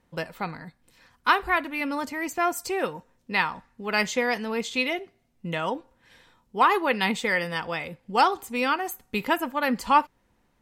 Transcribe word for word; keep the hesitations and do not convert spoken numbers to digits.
bit from her. I'm proud to be a military spouse too. Now, would I share it in the way she did? No. Why wouldn't I share it in that way? Well, to be honest, because of what I'm talking